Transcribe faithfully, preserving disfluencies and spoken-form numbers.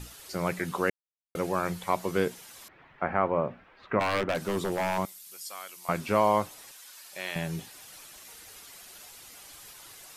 and like a gray that I wear on top of it. I have a scar that goes along the side of my jaw, and